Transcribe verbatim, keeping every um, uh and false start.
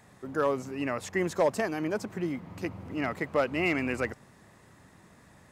Girls, you know, Scream Skull ten. I mean, that's a pretty kick, you know, kick butt name, and there's like